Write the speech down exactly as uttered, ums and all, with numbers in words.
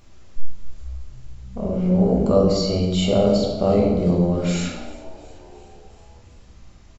в угол сейчас пойдешь